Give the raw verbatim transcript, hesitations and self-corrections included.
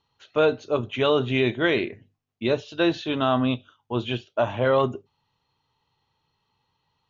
Experts of geology agree. Yesterday's tsunami was just a herald